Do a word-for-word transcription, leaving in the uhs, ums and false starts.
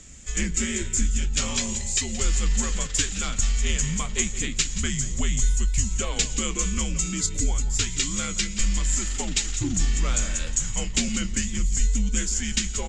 And dead to your dog. So as I grab my Tech nine and my A K, made way for Q-Dog, better known as Quante, lounging in my six four two ride. I'm booming, beating feet through that city car.